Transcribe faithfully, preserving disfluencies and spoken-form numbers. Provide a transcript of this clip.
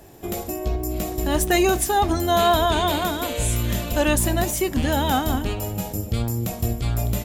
остается в нас раз и навсегда.